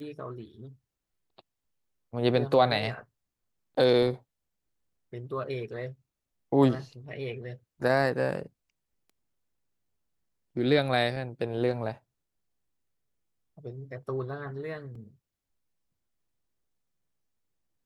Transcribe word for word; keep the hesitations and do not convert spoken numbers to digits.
ที่เกาหลีมันจะเป็นตัวไหนเออเป็นตัวเอกเลยอุ้ยพระเอกเลยได้ได้อยู่เรื่องอะไรท่านเป็นเรื่องอะไรเป็นการ์ตูนแล้วกันเรื่อง